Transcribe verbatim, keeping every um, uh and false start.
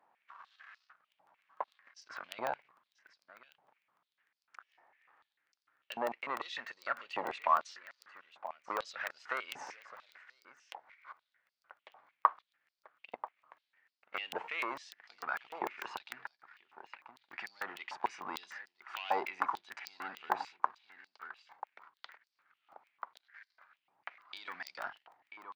This is omega. This is omega. And then in addition to the amplitude response, we also have the phase. And the phase, if I go back up here for a second, we can write it explicitly as phi is equal to tan inverse eight omega.